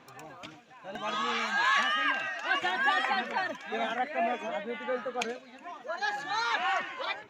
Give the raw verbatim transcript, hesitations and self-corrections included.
ये आरक्षण है, अभी तो कर